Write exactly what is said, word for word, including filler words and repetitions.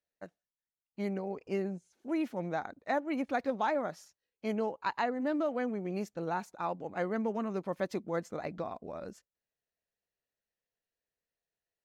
you know, is free from that. Every, it's like a virus. You know, I, I remember when we released the last album, I remember one of the prophetic words that I got was,